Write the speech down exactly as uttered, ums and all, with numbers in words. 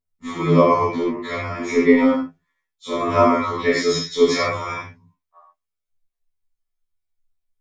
Früher wurden keine Einzelgänger, sondern haben ein komplexes Sozialverhalten.